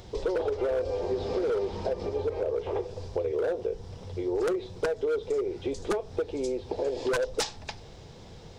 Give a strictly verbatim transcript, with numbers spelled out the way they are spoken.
Until the ground, his skills acting as a parachute. When he landed, he raced back to his cage. He dropped the keys and grabbed the